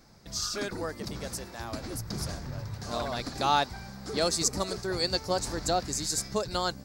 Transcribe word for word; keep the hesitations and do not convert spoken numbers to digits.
It should work if he gets it now at this percent. But, oh, oh my God. Yoshi's coming through in the clutch for Duck as he's just putting on